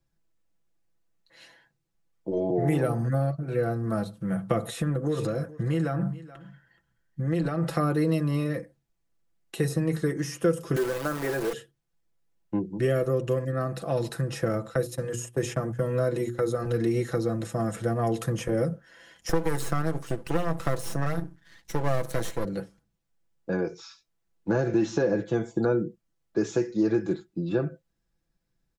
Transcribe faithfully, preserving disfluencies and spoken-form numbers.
Milan Oo. mı Real Madrid mi? Bak şimdi burada Milan Milan tarihin en iyi kesinlikle üç dört kulübünden biridir. Hı hı. Bir ara o dominant altın çağı, kaç sene üst üste Şampiyonlar Ligi kazandı, ligi kazandı falan filan altın çağı. Çok efsane bir kulüptür ama karşısına çok ağır taş geldi. Evet. Neredeyse erken final desek yeridir diyeceğim.